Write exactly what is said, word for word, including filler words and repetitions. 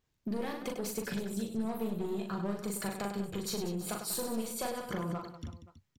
Durante queste crisi, nuove idee, a volte scartate in precedenza, sono messe alla prova.